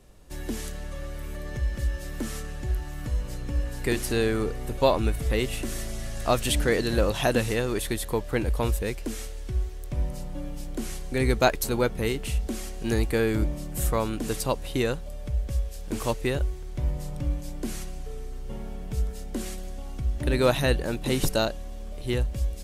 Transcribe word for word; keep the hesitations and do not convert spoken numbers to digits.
Go to the bottom of the page. I've just created a little header here which is called printer config. I'm going to go back to the web page and then go from the top here and copy it. I'm going to go ahead and paste that here.